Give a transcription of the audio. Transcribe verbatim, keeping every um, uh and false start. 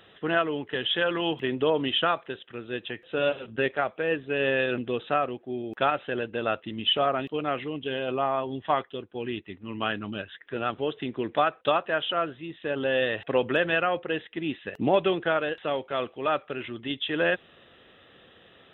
Spunea lui Uncheșelu din două mii șaptesprezece să decapeze în dosarul cu casele de la Timișoara până ajunge la un factor politic, nu-l mai numesc. Când am fost inculpat, toate așa zisele probleme erau prescrise. Modul în care s-au calculat prejudiciile